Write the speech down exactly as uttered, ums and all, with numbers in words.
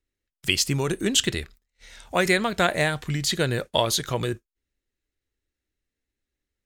hvis de måtte ønske det. Og i Danmark der er politikerne også kommet